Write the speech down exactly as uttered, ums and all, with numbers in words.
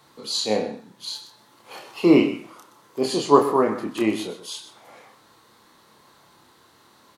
of sins. He, this is referring to Jesus,